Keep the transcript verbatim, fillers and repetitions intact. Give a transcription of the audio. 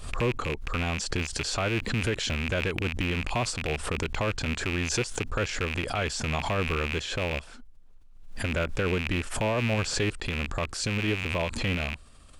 Procope pronounced his decided conviction that it would be impossible for the tartan to resist the pressure of the ice in the harbor of the Shelif, and that there would be far more safety in the proximity of the volcano.